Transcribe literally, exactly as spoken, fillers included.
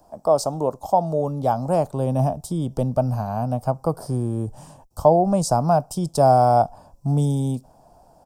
ก็สำรวจข้อมูลอย่างแรกเลยนะฮะที่เป็นปัญหานะครับก็คือเขาไม่สามารถที่จะมี